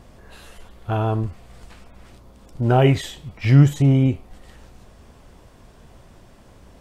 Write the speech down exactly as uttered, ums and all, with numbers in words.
Um, nice, juicy,